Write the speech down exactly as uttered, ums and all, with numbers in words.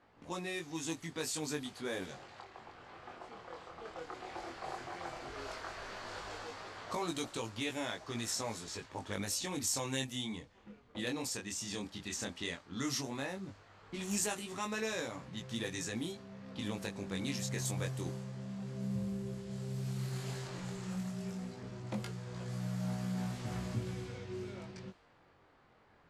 Prenez vos occupations habituelles. Quand le docteur Guérin a connaissance de cette proclamation, il s'en indigne. Il annonce sa décision de quitter Saint-Pierre le jour même. « Il vous arrivera malheur », dit-il à des amis qui l'ont accompagné jusqu'à son bateau.